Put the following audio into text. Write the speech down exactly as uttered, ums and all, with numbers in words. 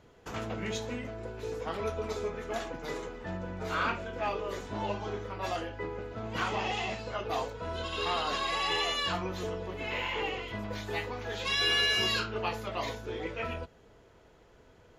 বৃষ্টি ছাগলের জন্য ক্ষতিকর, আর যেটা হলো অল্প ঠান্ডা লাগে, আবার শীতকালটাও ছাগলের জন্য ক্ষতিকর। এখন যে শীতকালে বাচ্চাটা হচ্ছে এটা